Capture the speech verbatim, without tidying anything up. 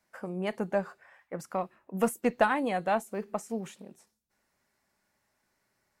методах, я бы сказала, воспитания, да, своих послушниц.